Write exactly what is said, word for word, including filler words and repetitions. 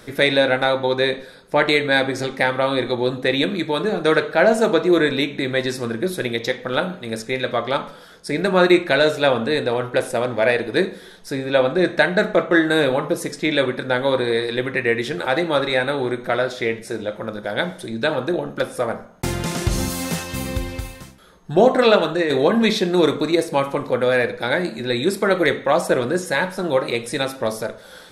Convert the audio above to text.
ஃபைவ்ல ரன் ஆக போகுது, ஃபார்ட்டி எயிட் மெகா பிக்சல் கேமராவும் இருக்க போகுதுன்னு தெரியும். இப்போ வந்து அதோட கலர்ஸை பற்றி ஒரு லீக்டு இமேஜஸ் வந்திருக்கு. ஸோ நீங்கள் செக் பண்ணலாம், நீங்கள் ஸ்க்ரீனில் பார்க்கலாம். ஸோ இந்த மாதிரி கலர்ஸில் வந்து இந்த ஒன் பிளஸ் செவன் வர இருக்குது. ஸோ இதில் வந்து தண்டர் பர்பிள்னு ஒன் பிளஸ் சிக்ஸ்டீனில் விட்டுருந்தாங்க ஒரு லிமிடெட் எடிஷன், அதே மாதிரியான ஒரு கலர் ஷேட்ஸ் இதில் கொண்டு வந்திருக்காங்க. ஸோ இதுதான் வந்து ஒன் பிளஸ் செவன். மோட்டரோலா வந்து ஒன் விஷன் ஒரு புதிய ஸ்மார்ட் ஃபோன் கொண்டு வர இருக்காங்க. இதில் யூஸ் பண்ணக்கூடிய ப்ராசர் வந்து சாம்சங்கோட எக்ஸினாஸ் ப்ராசர்.